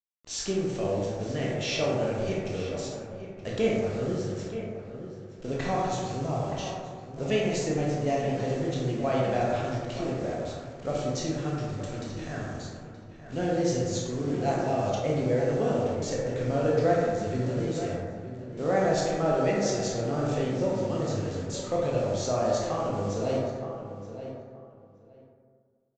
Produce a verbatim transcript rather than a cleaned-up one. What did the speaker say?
Skin folds in the neck, shoulder and hip joints, again like a lizard. But the carcass was large. Levine estimated the animal had originally weighed about one hundred kilograms, roughly two hundred twenty pounds. No lizards grew that large anywhere in the world except the Komodo dragons of Indonesia. The Raras komodoensis were nine feet long monitor lizards, crocodile-sized carnivores at eight.